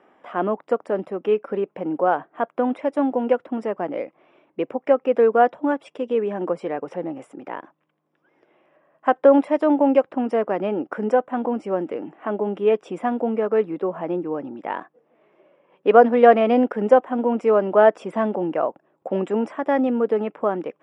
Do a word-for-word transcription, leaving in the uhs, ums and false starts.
다목적 전투기 그리펜과 합동 최종 공격 통제관을 미 폭격기들과 통합시키기 위한 것이라고 설명했습니다. 합동 최종 공격 통제관은 근접 항공 지원 등 항공기의 지상 공격을 유도하는 요원입니다. 이번 훈련에는 근접 항공 지원과 지상 공격, 공중 차단 임무 등이 포함됐고